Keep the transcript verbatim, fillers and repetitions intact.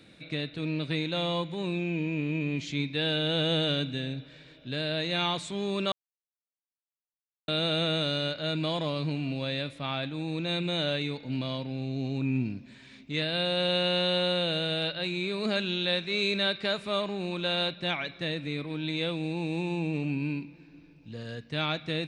غلاظ شداد لا يعصون ما أمرهم ويفعلون ما يؤمرون يا أيها الذين كفروا لا تعتذروا اليوم لا تعتذروا